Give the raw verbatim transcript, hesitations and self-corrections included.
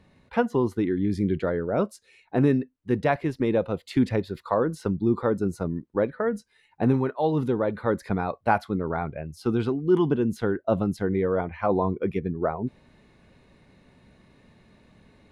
pencils that you're using to draw your routes. And then the deck is made up of two types of cards, some blue cards and some red cards. And then when all of the red cards come out, that's when the round ends. So there's a little bit of uncertainty around how long a given round